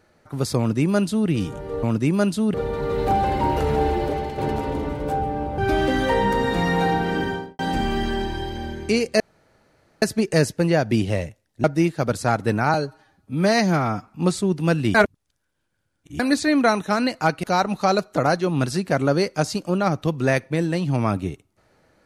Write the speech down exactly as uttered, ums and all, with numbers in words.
ਵਸਾਉਣ ਦੀ ਮਨਜ਼ੂਰੀ ਹੋਣ ਦੀ ਮਨਜ਼ੂਰੀ ਇਹ ਐਸ ਬੀ ਐਸ ਪੰਜਾਬੀ ਹੈ। ਲਬਦੀ ਖਬਰਸਾਰ ਦੇ ਨਾਲ ਮੈਂ ਹਾਂ ਮਸੂਦ ਮੱਲੀ। ਪ੍ਰਾਈਮ ਮਿਨਿਸਟਰ ਇਮਰਾਨ ਖਾਨ ਨੇ ਆਖਿਆ ਕਾਰ ਮੁਖਾਲਫ ਧੜਾ ਜੋ ਮਰਜ਼ੀ ਕਰ ਲਵੇ, ਅਸੀਂ ਉਹਨਾਂ ਹੱਥੋਂ ਬਲੈਕਮੇਲ ਨਹੀਂ ਹੋਵਾਂਗੇ।